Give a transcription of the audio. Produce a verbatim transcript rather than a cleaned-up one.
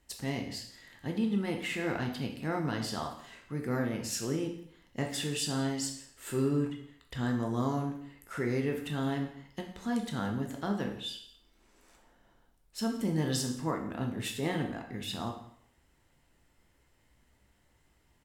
pace. I need to make sure I take care of myself regarding sleep, exercise, food, time alone, creative time, and playtime with others. Something that is important to understand about yourself